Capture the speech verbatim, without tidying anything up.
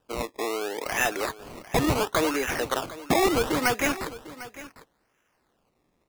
عالية، هم قليلي الخبرة، هم زي ما قلت